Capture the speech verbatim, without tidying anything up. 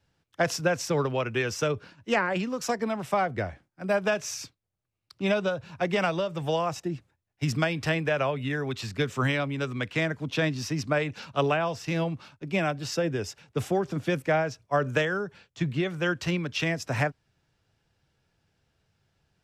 That's that's sort of what it is. So, yeah, he looks like a number five guy. And that that's, you know, the again, I love the velocity. He's maintained that all year, which is good for him. You know, the mechanical changes he's made allows him, again, I'll just say this, the fourth and fifth guys are there to give their team a chance to have